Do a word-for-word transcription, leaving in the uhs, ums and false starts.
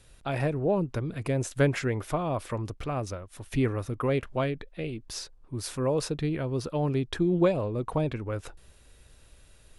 I had warned them against venturing far from the plaza for fear of the great white apes, whose ferocity I was only too well acquainted with.